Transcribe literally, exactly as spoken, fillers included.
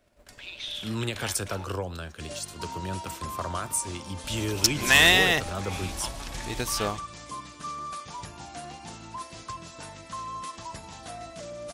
Мне кажется, это огромное количество документов, информации, и перерыть его это надо быть. Это все.